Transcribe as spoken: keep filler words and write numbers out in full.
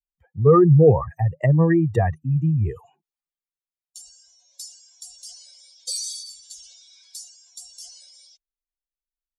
Learn more at emory dot e d u.